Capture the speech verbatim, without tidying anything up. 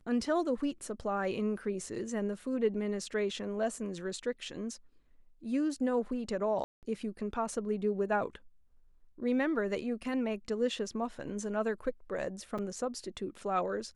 Until the wheat supply increases and the Food Administration lessens restrictions, use no wheat at all if you can possibly do without. Remember that you can make delicious muffins and other quick breads from the substitute flours,